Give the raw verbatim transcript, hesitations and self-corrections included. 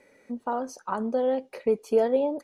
Ebenfalls andere Kriterien